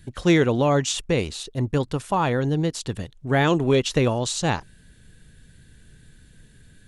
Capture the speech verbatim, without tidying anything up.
cleared a large space and built a fire in the midst of it, round which they all sat.